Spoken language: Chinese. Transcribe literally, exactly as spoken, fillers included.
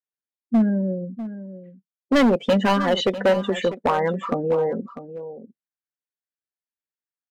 嗯嗯，那你平常还是跟就是华人朋友朋友